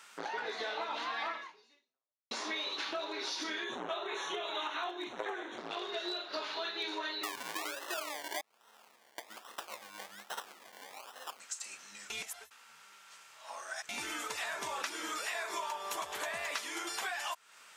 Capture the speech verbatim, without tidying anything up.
Sweet, though it's true, though it's young, how we do. Oh, the look of money when mixtape news. Alright. New era, new era, prepare you better.